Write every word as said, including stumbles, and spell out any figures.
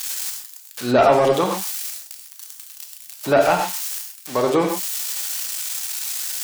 لا برضو. لا برضو.